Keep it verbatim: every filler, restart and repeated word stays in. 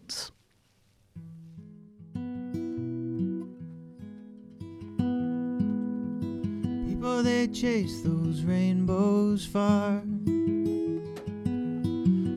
People, they chase those rainbows far,